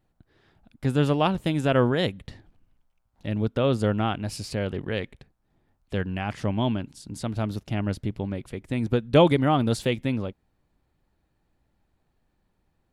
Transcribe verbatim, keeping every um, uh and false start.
because there's a lot of things that are rigged. And with those, they're not necessarily rigged. They're natural moments. And sometimes with cameras, people make fake things. But don't get me wrong, those fake things, like,